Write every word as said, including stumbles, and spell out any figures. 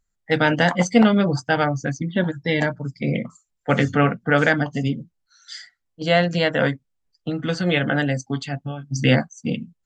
de banda, es que no me gustaba, o sea, simplemente era porque, por el pro- programa, te digo. Y ya el día de hoy, incluso mi hermana la escucha todos los días, sí.